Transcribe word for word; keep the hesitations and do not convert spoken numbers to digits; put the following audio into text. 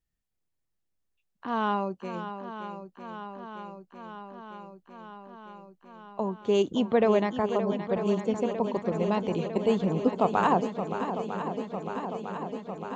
Ah, ok. Ok, y pero bueno, acá también perdiste ese poco de materias que te dijeron tus papás.